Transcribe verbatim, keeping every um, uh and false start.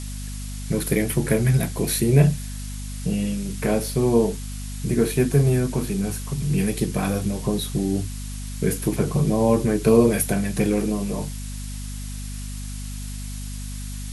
me gustaría enfocarme en la cocina. En caso, digo, sí he tenido cocinas con- bien equipadas, ¿no? Con su estufa con horno y todo. Honestamente, el horno no,